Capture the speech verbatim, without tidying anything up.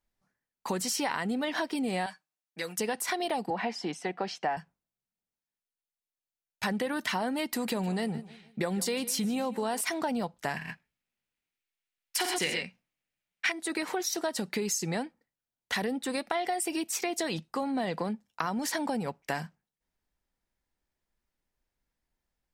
거짓이 아님을 확인해야 명제가 참이라고 할 수 있을 것이다. 반대로 다음의 두 경우는 명제의 진위 여부와 상관이 없다. 첫째, 한쪽에 홀수가 적혀 있으면 다른 쪽에 빨간색이 칠해져 있건 말건 아무 상관이 없다.